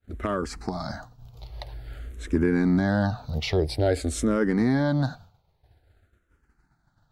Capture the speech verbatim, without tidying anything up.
the power supply. Let's get it in there, make sure it's nice and snug and in.